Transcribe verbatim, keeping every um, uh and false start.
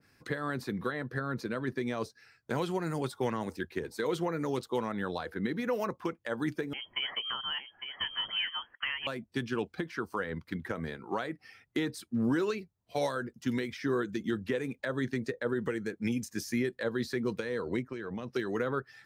parents and grandparents and everything else, they always want to know what's going on with your kids. They always want to know what's going on in your life. And maybe you don't want to put everything like digital picture frame can come in, right? It's really hard to make sure that you're getting everything to everybody that needs to see it every single day or weekly or monthly or whatever.